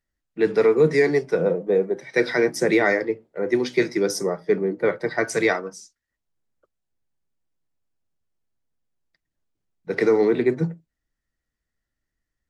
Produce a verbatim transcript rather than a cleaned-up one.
للدرجات دي يعني انت ب- بتحتاج حاجات سريعة؟ يعني انا دي مشكلتي بس مع الفيلم، انت محتاج حاجات سريعة بس. ده كده ممل جدا.